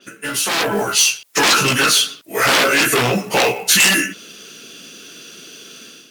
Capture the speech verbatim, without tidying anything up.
in Star Wars. George Lucas had a film called T